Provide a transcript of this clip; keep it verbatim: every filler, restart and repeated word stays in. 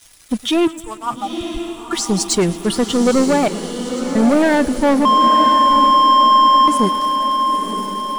The Janes will not let horses to for such a little way. And where are the poor horses? Is it?